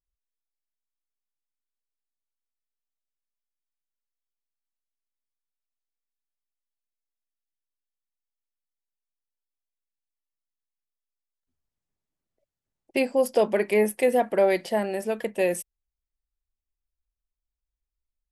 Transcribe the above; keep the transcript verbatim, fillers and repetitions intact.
Sí, justo, porque es que se aprovechan, es lo que te decía.